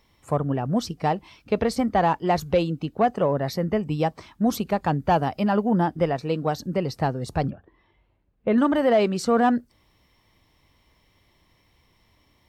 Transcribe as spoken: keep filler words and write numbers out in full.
fórmula musical que presentará las veinticuatro horas del día música cantada en alguna de las lenguas del Estado español. El nombre de la emisora